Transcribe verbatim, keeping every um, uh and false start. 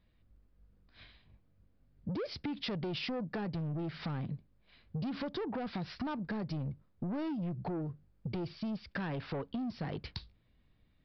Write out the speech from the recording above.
Dis picture dey show garden wey fine. The photographer snap garden wey you go dey see sky for inside.